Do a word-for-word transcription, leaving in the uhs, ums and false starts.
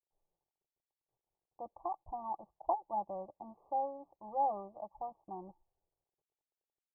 The top panel is quite weathered and shows rows of horsemen.